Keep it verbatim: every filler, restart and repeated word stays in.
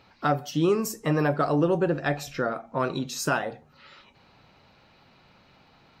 of jeans, and then I've got a little bit of extra on each side.